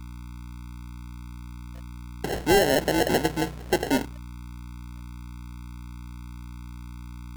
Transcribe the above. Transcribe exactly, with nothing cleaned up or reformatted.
Hier hat damit nichts zu tun.